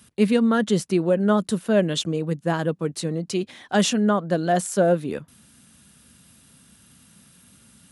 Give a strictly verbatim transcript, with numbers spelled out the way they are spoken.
If your majesty were not to furnish me with that opportunity, I should not the less serve you.